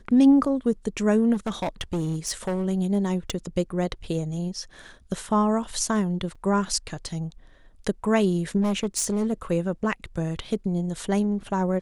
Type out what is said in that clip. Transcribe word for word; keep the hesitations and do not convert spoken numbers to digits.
Mingled with the drone of the hot bees falling in and out of the big red peonies, the far-off sound of grass cutting, the grave, measured soliloquy of a blackbird hidden in the flame-flowered